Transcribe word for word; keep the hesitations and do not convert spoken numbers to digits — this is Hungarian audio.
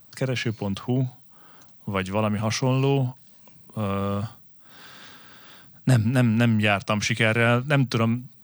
kereső pont hu vagy valami hasonló, ö, nem, nem, nem jártam sikerrel, nem tudom,